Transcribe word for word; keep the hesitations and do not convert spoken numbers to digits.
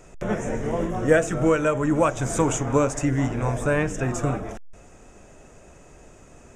Yeah, it's your boy Level. You're watching Social Buzz T V. You know what I'm saying? Stay tuned.